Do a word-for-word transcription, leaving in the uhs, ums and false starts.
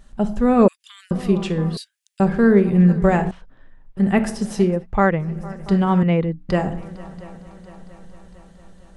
A throw upon the features, a hurry in the breath, an ecstasy of parting, denominated death.